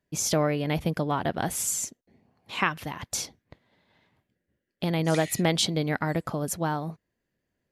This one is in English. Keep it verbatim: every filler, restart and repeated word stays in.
story. And I think a lot of us have that. And I know that's mentioned in your article as well.